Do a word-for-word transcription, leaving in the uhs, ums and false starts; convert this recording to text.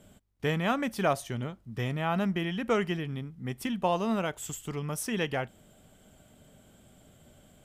D N A metilasyonu, D N A'nın belirli bölgelerinin metil bağlanarak susturulması ile gerçekleşir.